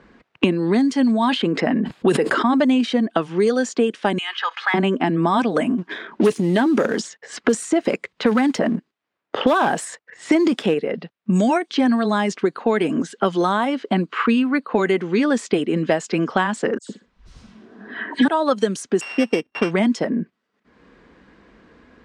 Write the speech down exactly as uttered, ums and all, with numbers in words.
In Renton, Washington, with a combination of real estate financial planning and modeling with numbers specific to Renton, plus syndicated, more generalized recordings of live and pre-recorded real estate investing classes. Not all of them specific to Renton,